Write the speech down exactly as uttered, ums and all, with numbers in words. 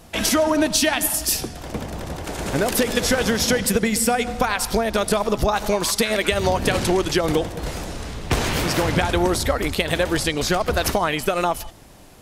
Nitro in the chest. And they'll take the treasure straight to the B site. Fast plant on top of the platform. Stan again locked out toward the jungle. He's going bad to worse. Guardian can't hit every single shot, but that's fine. He's done enough